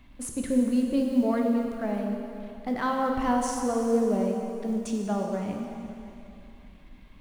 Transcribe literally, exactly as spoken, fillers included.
as between weeping, mourning, and praying, an hour passed slowly away, and the tea bell rang.